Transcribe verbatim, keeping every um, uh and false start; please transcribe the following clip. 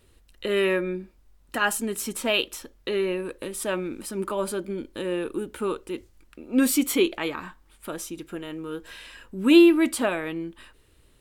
Øh, der er sådan et citat, øh, som, som går sådan øh, ud på, det. Nu citerer jeg, for at sige det på en anden måde. We return